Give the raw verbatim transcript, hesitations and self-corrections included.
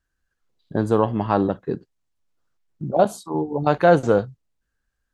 انزل روح محلك كده. بس وهكذا.